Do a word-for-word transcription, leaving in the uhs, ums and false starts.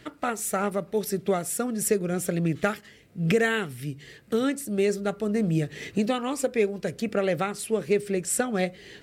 passava por situação de segurança alimentar grave, antes mesmo da pandemia. Então, a nossa pergunta aqui, para levar a sua reflexão, é